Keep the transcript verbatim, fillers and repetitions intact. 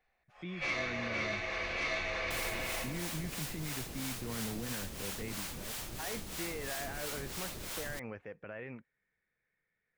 Feed during the, you, you continue to feed during the winter for babies, right? I did. I, I was much sparing with it, but I didn't